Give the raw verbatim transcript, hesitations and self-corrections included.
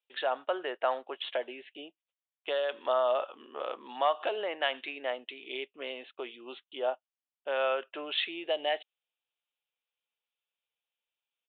example देता हूँ कुछ स्टडीज की कि मर्कल ने नाइनटीन नाइंटी एट में इसको यूज किया टू सी द नेचुरल